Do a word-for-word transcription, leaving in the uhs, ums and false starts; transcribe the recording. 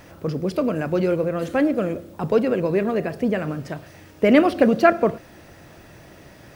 por supuesto con el apoyo del Gobierno de España y con el apoyo del Gobierno de Castilla-La Mancha. Tenemos que luchar por